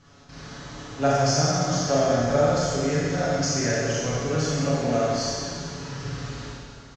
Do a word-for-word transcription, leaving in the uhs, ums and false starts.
La façana mostral d'entrada s'orienta a migdia i les obertures són regulars.